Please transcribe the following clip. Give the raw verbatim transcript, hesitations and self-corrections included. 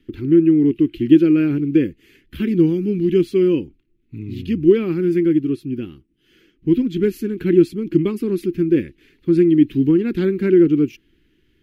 당면용으로 또 길게 잘라야 하는데 칼이 너무 무렸어요. 음. 이게 뭐야 하는 생각이 들었습니다. 보통 집에 쓰는 칼이었으면 금방 썰었을 텐데 선생님이 두 번이나 다른 칼을 가져다 주...